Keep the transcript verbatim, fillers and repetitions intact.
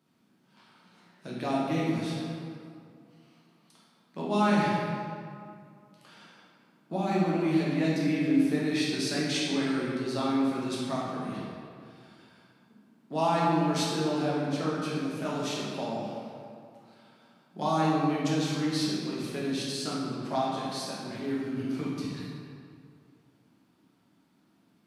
that God gave us. But why, why when we had yet to even finish the sanctuary design for this property? Why when we're still having church in the fellowship hall? Why when we just recently finished some of the projects that were here when we moved in?